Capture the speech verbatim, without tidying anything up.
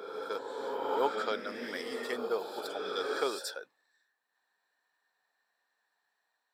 有可能每一天都有不同的课程。